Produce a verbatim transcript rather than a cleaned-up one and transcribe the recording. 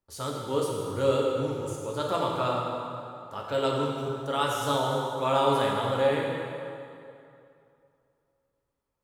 बसांत बस मोडत म्हूण हुस्को जाता म्हाका, ताका लागून खूब त्रास जावन कळाव जायना मरे?